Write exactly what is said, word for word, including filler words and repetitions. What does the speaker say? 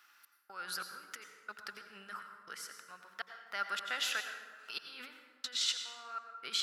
зробити, щоб тобі не хотілося там, або вдати, або ще щось. І він каже, що